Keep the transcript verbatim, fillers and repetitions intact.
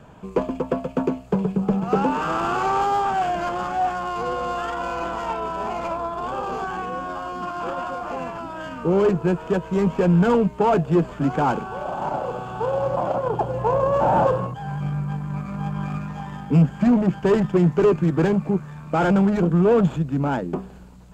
Coisas que a ciência não pode explicar. Um filme feito em preto e branco para não ir longe demais.